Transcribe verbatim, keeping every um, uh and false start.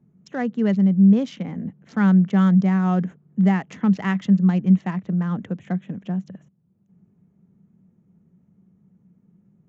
strike you as an admission from John Dowd that Trump's actions might in fact amount to obstruction of justice?